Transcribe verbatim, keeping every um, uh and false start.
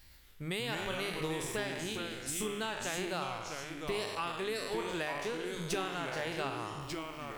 मैं अपने दोस्तां गी सुनना चाहिदा ते अगले होटलै च जाना चाहिदा।